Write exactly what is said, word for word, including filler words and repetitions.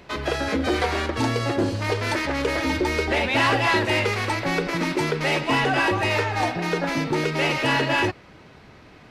Descárgate, descárgate, descárgate.